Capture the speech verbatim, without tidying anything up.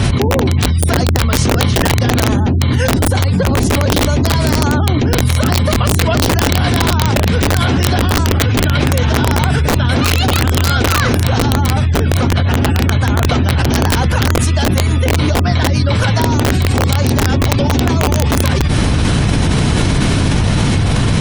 埼玉市はひらがな、埼玉市はひらがな、埼玉市はひらがな。なんでだなんでだなんでだバカだからだバカだから漢字が全然読めないのかな。こないだこの歌を